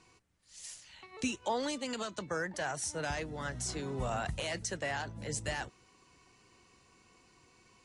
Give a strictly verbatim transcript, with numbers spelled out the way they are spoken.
The only thing about the bird deaths that I want to uh, add to that is that